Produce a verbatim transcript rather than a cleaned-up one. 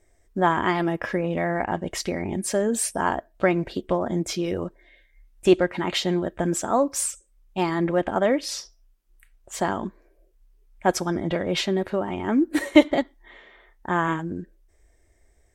that I am a creator of experiences that bring people into deeper connection with themselves and with others. So that's one iteration of who I am. um,